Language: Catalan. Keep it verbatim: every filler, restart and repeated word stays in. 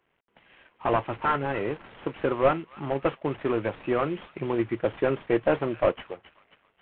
A la façana est s'observen moltes consolidacions i modificacions fetes en totxo.